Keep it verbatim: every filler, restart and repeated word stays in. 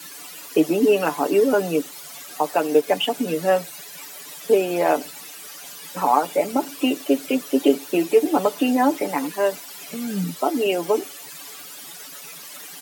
thì dĩ nhiên là họ yếu hơn nhiều, họ cần được chăm sóc nhiều hơn. Thì uh, họ sẽ mất cái, cái, cái, cái, cái triệu chứng mà mất trí nhớ sẽ nặng hơn. Ừ. Có nhiều vấn